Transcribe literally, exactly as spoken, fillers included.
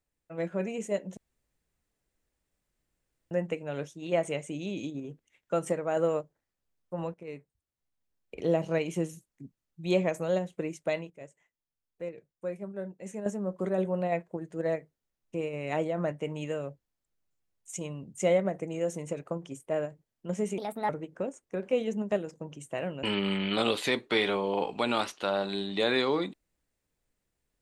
A lo mejor y se en tecnologías y así, y conservado como que las raíces viejas, ¿no? Las prehispánicas. Pero, por ejemplo, es que no se me ocurre alguna cultura que haya mantenido sin, se haya mantenido sin ser conquistada. No sé si Las los nor- nórdicos, creo que ellos nunca los conquistaron, ¿no? Mm, no lo sé, pero bueno, hasta el día de hoy